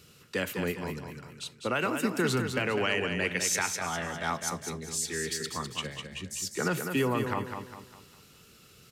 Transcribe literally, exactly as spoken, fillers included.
definitely on the nose. But I don't think there's a better way to make a satire about something as serious as climate change. It's going to feel uncomfortable.